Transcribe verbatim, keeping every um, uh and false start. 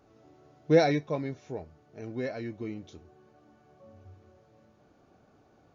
Where are you coming from and where are you going to?